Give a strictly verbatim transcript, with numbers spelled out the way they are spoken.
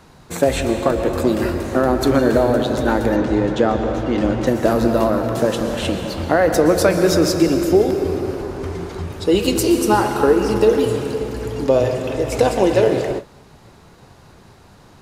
Professional carpet cleaner. Around two hundred dollars is not going to do a job of, you know, ten thousand dollar professional machines. All right, so it looks like this is getting full. So you can see it's not crazy dirty, but it's definitely dirty.